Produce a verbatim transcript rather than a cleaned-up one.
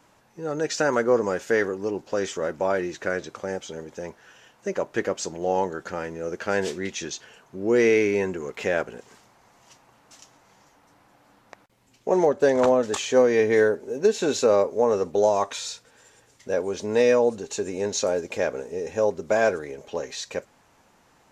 You know, next time I go to my favorite little place where I buy these kinds of clamps and everything, I think I'll pick up some longer kind, you know, the kind that reaches way into a cabinet. One more thing I wanted to show you here. This is uh, one of the blocks that was nailed to the inside of the cabinet. It held the battery in place. Kept